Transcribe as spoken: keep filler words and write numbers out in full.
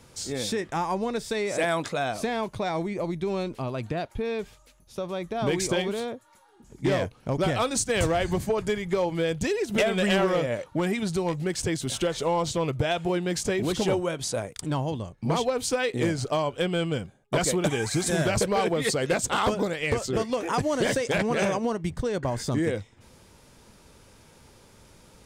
Yeah. Shit, I, I want to say SoundCloud. SoundCloud. Are we are we doing uh, like Dat Piff stuff like that? Are we over there? Yeah. Yo, okay. Like, understand, right? Before Diddy go, man, Diddy's been Everywhere. in the era when he was doing mixtapes with Stretch Armstrong, the Bad Boy mixtapes. What's Come your on. website? No, hold up. My What's, website yeah. is um, M M M. That's okay. what it is. This yeah. That's my website. That's how but, I'm going to answer. But, but look, I want to say, I want I want to be clear about something. Yeah.